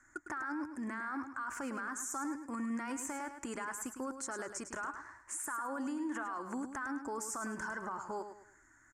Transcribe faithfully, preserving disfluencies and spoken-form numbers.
ताङ नाम आफैमा सन् उन्नाइस सय तिरासी को चलचित्र साओलिन र वुताङको सन्दर्भ हो।